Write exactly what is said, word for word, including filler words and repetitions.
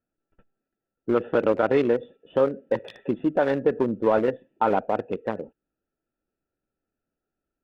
Los ferrocarriles son exquisitamente puntuales a la par que caros.